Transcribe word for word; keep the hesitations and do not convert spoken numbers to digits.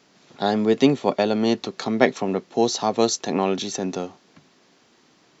I Am waiting For Ellamae to Come Back from The Post Harvest Technology Centre